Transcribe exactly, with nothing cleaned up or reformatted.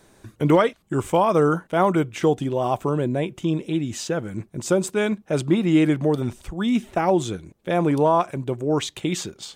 And Dwight, your father founded Schulte Law Firm in nineteen eighty-seven, and since then has mediated more than three thousand family law and divorce cases.